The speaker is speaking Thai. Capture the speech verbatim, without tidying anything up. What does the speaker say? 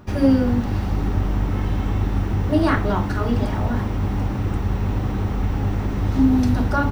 คือไม่อยากหลอกเขาอีกแล้วอ่ะแล้วก็